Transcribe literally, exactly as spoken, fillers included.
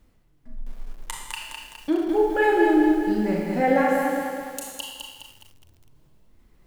Ŋkugbenu le Hellas.